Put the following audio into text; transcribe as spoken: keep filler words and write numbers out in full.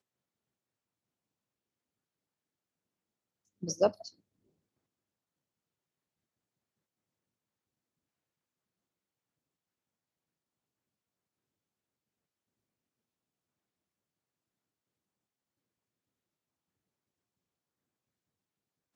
بالضبط.